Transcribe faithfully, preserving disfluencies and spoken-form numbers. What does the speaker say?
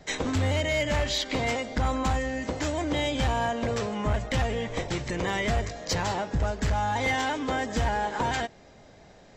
मेरे रश के कमल तूने आलू मटर इतना अच्छा पकाया मजा आ